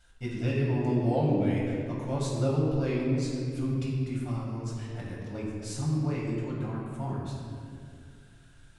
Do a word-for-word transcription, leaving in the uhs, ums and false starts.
It led him on a long way, across level plains, through deep defiles, and at length some way into a dark forest.